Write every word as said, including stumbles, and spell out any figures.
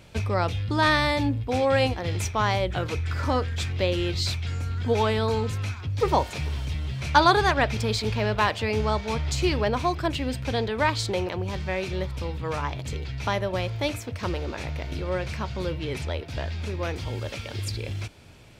Grub bland, boring, uninspired, overcooked, beige, boiled, revolting. A lot of that reputation came about during World War Two, when the whole country was put under rationing and we had very little variety. By the way, thanks for coming, America. You were a couple of years late, but we won't hold it against you.